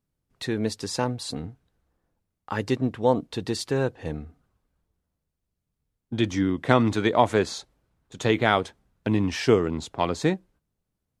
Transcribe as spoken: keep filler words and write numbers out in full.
To Mister Sampson, I didn't want to disturb him. Did you come to the office to take out an insurance policy?